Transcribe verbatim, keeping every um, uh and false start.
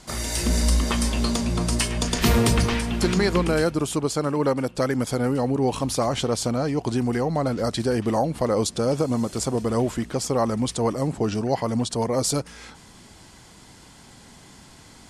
تلميذ يدرس بالسنة الأولى من التعليم الثانوي عمره خمسة عشر سنة يقدم اليوم على الاعتداء بالعنف على أستاذ مما تسبب له في كسر على مستوى الأنف وجروح على مستوى الرأس